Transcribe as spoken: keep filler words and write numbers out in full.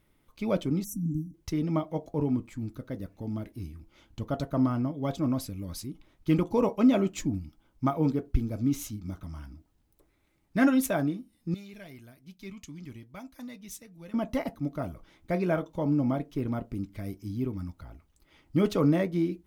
kiwacho ni simbi tin ma ok oromo chung' kaka jakom mar A U. To kata kamano wachno noselosi kendo koro onyalo chung' ma onge pingamizi makamano. Neno ni sani ni Raila gi Keruto winjore bang' kane gisegwere matek mokalo ka gilaro komno mar ker mar piny kae e yiero manokalo. Nyocha onegi